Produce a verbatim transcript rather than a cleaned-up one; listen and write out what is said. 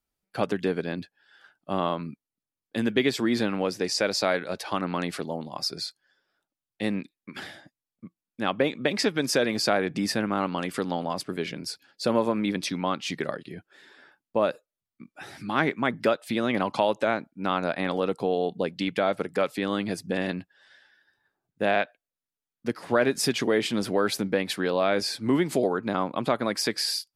cut their dividend. Um, and the biggest reason was they set aside a ton of money for loan losses. And now bank, banks have been setting aside a decent amount of money for loan loss provisions. Some of them even too much, you could argue. But my my gut feeling, and I'll call it that, not an analytical like deep dive, but a gut feeling has been that the credit situation is worse than banks realize moving forward. Now, I'm talking like six